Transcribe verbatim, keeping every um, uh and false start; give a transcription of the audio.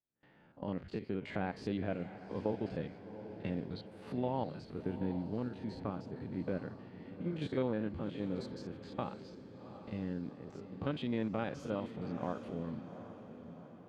on a particular track, say you had a, a vocal take, and it was flawless, but there's maybe one or two spots that could be better. You can just go in and punch in those specific spots. And it's, punching in by itself was an art form